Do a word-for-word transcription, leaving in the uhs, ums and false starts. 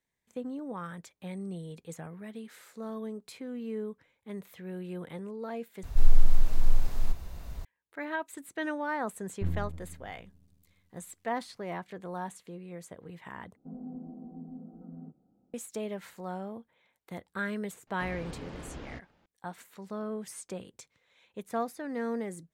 Everything you want and need is already flowing to you and through you, and life is... Perhaps it's been a while since you felt this way, especially after the last few years that we've had. A state of flow that I'm aspiring to this year, a flow state. It's also known as